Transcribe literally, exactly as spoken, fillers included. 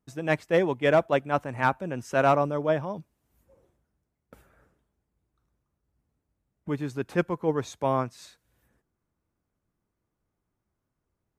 The next day will get up like nothing happened and set out on their way home. Which is the typical response